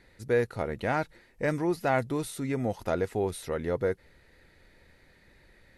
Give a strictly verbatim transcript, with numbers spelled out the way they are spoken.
به کارگر امروز در دو سوی مختلف استرالیا به